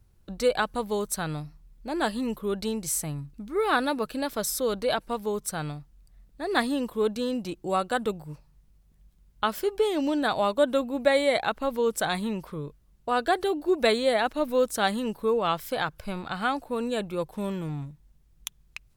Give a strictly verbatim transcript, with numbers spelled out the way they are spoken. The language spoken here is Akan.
de Upper Volta no, na n'ahenkuro din de sɛn? Bere a na Burkina Faso de Upper Volta no, na n'ahenkuro din de Ouagadougou. Afe bɛn mu na Ouagadougou bɛyɛɛ Upper Volta ahenkuro? Ouagadougou bɛyɛɛ Upper Volta ahenkuro wɔ afe apem ahankron ne aduɔkron no mu.